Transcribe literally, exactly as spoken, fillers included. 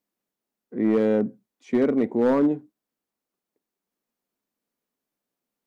je čierny kôň